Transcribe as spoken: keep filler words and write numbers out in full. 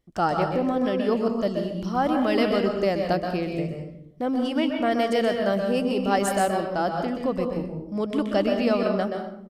ಕಾರ್ಯಕ್ರಮ ನಡೆಯೋ ಹೊತ್ತಲ್ಲಿ ಭಾರಿ ಮಳೆ ಬರುತ್ತೆ ಅಂತ ಕೇಳಿದೆ. ನಮ್ ಈವೆಂಟ್ ಮ್ಯಾನೇಜರ್ ಅದನ್ನ ಹೇಗೆ ನಿಭಾಯಿಸ್ತಾರೋ ಅಂತ ತಿಳ್ಕೋಬೇಕು. ಮೊದ್ಲು ಕರೀರಿ ಅವ್ರನ್ನ.